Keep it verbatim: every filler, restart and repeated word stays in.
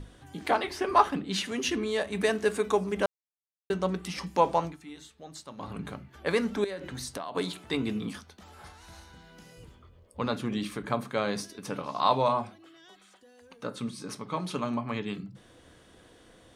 Ich kann nichts mehr machen. Ich wünsche mir eventuell kommt wieder, damit ich Superbahngefäß Monster machen kann. Eventuell tust du, aber ich denke nicht. Und natürlich für Kampfgeist et cetera. Aber dazu müssen wir erstmal kommen. Solange machen wir hier den